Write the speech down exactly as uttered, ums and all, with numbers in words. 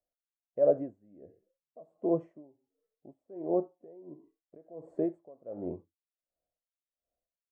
ela dizia: Pastor Chu, o senhor tem preconceitos contra mim.